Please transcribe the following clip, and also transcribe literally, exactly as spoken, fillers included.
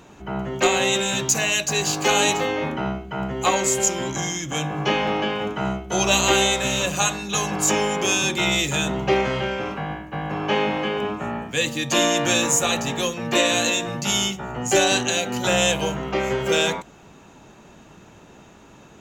eine Tätigkeit auszuüben oder eine Handlung zu begehen, welche die Beseitigung der in dieser Erklärung ver